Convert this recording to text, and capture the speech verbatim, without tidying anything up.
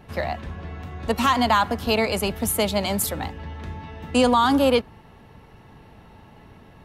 accurate. The patented applicator is a precision instrument. The elongated